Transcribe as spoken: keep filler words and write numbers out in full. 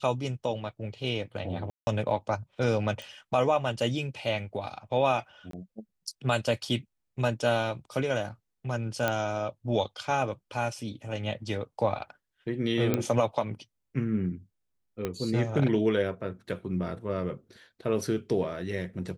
เขาบินตรงมากรุงเทพอะไร อื เงี้ย ม ครับ พอนึกออกเปล่า? เออ มัน บัดว่ามันจะยิ่งแพงกว่า เพราะว่า อืม มันจะคิด มันจะ เขาเรียกอะไรอะ มันจะบวกค่าแบบภาษี อะไรเงี้ย เยอะกว่า เฮ้ย งี้ เออ สำหรับความ คิด อืม เออ คนใชนี้เพิ่งรู่ ้เลยครับ แบบจากคุณบาสว่าแบบถ้าเราซื้อตั๋วแยกมันจะ